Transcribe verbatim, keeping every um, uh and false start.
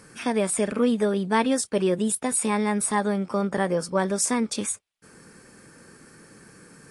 deja de hacer ruido y varios periodistas se han lanzado en contra de Oswaldo Sánchez.